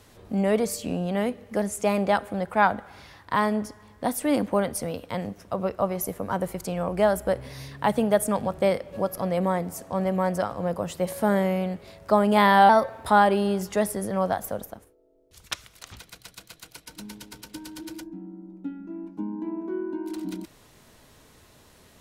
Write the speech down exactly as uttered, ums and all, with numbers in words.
notice you, you know? You got to stand out from the crowd. And that's really important to me, and obviously from other fifteen-year-old girls, but I think that's not what they're, what's on their minds. On their minds are, oh my gosh, their phone, going out, parties, dresses, and all that sort of stuff.